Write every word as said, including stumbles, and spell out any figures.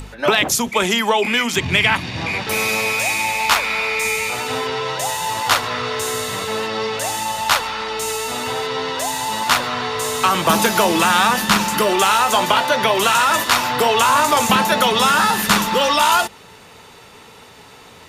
Black superhero music, nigga. I'm about to go live, go live, I'm about to go live, go live, I'm about to go live, go live.